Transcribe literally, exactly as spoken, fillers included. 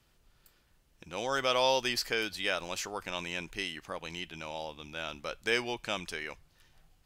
And don't worry about all these codes yet. Unless you're working on the N P, you probably need to know all of them then, but they will come to you.